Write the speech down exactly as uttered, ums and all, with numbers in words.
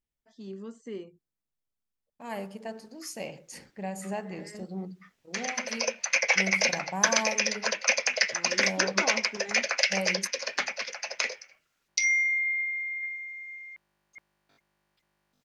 Aqui, você? Ah, aqui tá tudo certo, graças a Deus. É, Todo mundo com saúde, muito trabalho. ah, isso que Então, importa, né? é isso.